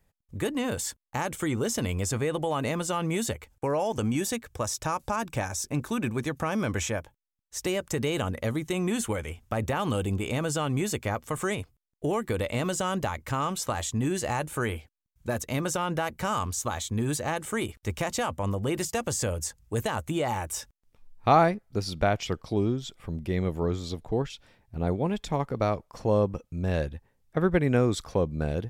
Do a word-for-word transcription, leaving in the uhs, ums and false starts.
Good news. Ad-free listening is available on Amazon Music for all the music plus top podcasts included with your Prime membership. Stay up to date on everything newsworthy by downloading the Amazon Music app for free or go to amazon.com slash news ad free. That's amazon.com slash news ad free to catch up on the latest episodes without the ads. Hi, this is Bachelor Clues from Game of Roses, of course, and I want to talk about Club Med. Everybody knows Club Med.